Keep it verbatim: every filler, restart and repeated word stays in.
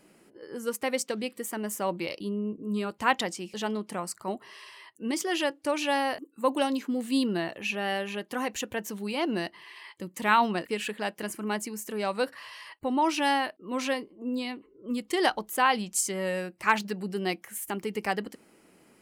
zostawiać te obiekty same sobie i nie otaczać ich żadną troską. Myślę, że to, że w ogóle o nich mówimy, że, że trochę przepracowujemy tę traumę pierwszych lat transformacji ustrojowych, pomoże może nie, nie tyle ocalić każdy budynek z tamtej dekady, bo